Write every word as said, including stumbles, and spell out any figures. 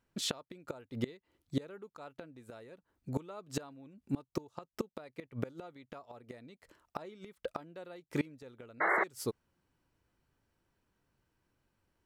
Shopping ಕಾರ್ಟಿಗೆ ಎರಡು carton desire gulab jamun ಮತ್ತು ಹತ್ತು ಪ್ಯಾಕೆಟ್ ಬೆಲ್ಲ Vita organic I lift under eye cream ಜೆಲ್ಗಳನ್ನು ಸೇರಿಸು.